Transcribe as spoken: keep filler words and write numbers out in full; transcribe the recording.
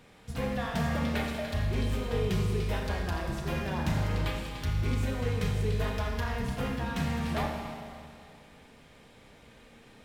Easy, easy,